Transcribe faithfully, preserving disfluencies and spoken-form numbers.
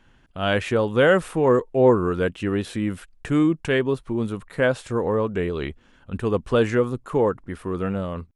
I shall therefore order that you receive two tablespoons of castor oil daily, until the pleasure of the court be further known.